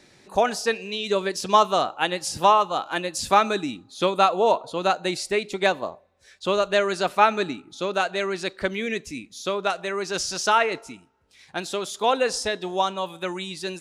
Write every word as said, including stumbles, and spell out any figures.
constant need of its mother and its father and its family, so that what? So that they stay together, so that there is a family, so that there is a community, so that there is a society. And so scholars said one of the reasons